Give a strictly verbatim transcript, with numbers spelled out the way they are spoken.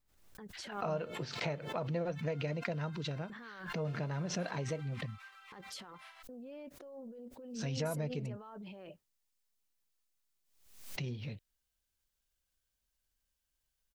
अच्छा। और उस खैर आपने बस वैज्ञानिक का नाम पूछा था, हाँ। तो उनका नाम है सर आइजैक न्यूटन। अच्छा, ये तो बिल्कुल सही जवाब है कि नहीं? जवाब है। ठीक है।